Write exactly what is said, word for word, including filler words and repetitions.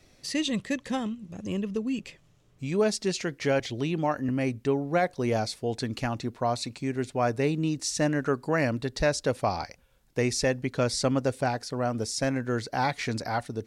Decision could come by the end of the week. U S District Judge Lee Martin May directly asked Fulton County prosecutors why they need Senator Graham to testify. They said because some of the facts around the senator's actions after the